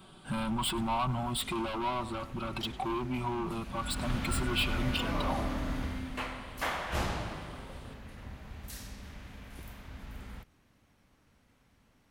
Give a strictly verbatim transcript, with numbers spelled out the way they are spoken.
मुसलमान हो, इसके अलावा आज़ाद बरादरी कोई भी हो, पाकिस्तान में किसी भी शहर में रहता हो।